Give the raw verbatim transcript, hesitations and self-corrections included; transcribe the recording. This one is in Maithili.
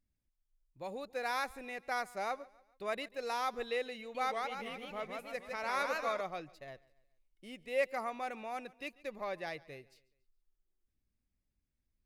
बहुत रास नेतासभ त्वरित लाभ लेल युवा पीढ़ीक भविष्य खराब कऽ रहल छथि। ई देखि हमर मन तिक्त भऽ जाइत अछि।